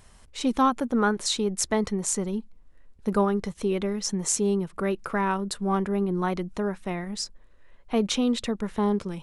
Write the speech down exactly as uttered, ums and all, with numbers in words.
She thought that the months she had spent in the city, the going to theaters and the seeing of great crowds wandering in lighted thoroughfares, had changed her profoundly.